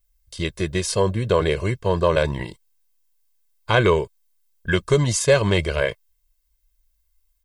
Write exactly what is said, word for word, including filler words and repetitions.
qui était descendu dans les rues pendant la nuit. « Allô, le commissaire Maigret.